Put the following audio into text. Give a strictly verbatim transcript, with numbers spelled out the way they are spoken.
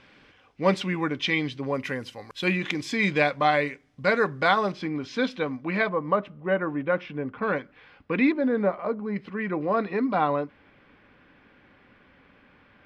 once we were to change the one transformer. So you can see that by better balancing the system, we have a much greater reduction in current. But even in an ugly three to one imbalance,